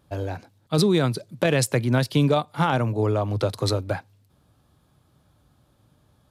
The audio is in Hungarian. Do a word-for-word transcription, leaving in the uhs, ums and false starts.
ellen. Az újonc Peresztegi Nagy Kinga három góllal mutatkozott be.